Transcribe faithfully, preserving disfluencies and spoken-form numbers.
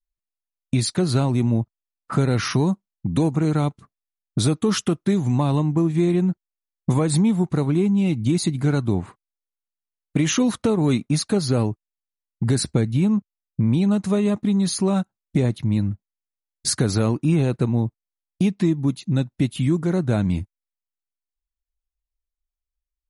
И сказал ему: «Хорошо, добрый раб, за то, что ты в малом был верен, возьми в управление десять городов». Пришел второй и сказал: «Господин, мина твоя принесла пять мин». Сказал и этому: «И ты будь над пятью городами».